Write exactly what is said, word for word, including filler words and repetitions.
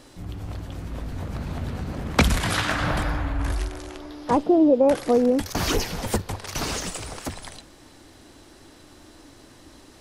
I can hit it for you.